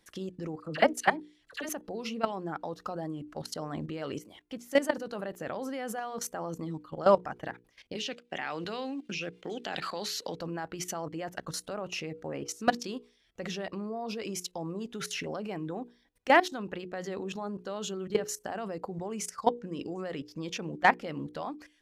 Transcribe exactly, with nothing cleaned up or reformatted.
druh vrece, ktoré sa používalo na odkladanie posteľnej bielizne. Keď Cezar toto vrece rozviazal, vstala z neho Kleopatra. Je však pravdou, že Plutarchos o tom napísal viac ako storočie po jej smrti, takže môže ísť o mýtus či legendu. V každom prípade už len to, že ľudia v staroveku boli schopní uveriť niečomu takémuto,